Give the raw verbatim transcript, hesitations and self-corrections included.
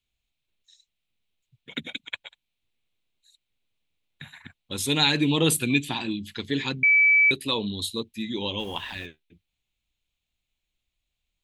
بس انا عادي مره استنيت في ح- في كافيه لحد يطلع والمواصلات تيجي واروح عادي.